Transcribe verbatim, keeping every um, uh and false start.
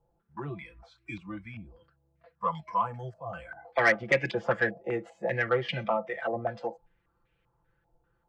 Brilliance is revealed from Primal Fire. Alright, you get the gist of it. It's a narration about the elemental